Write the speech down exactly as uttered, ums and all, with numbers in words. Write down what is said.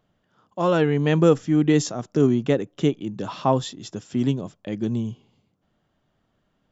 all I remember a few days after we get a cake in the house is the feeling of agony